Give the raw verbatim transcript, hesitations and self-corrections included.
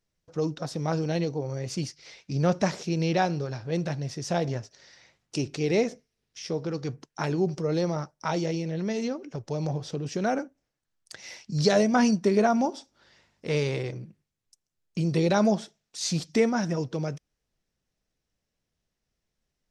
producto hace más de un año, como me decís, y no estás generando las ventas necesarias que querés, yo creo que algún problema hay ahí en el medio, lo podemos solucionar. Y además integramos, eh, integramos sistemas de automatización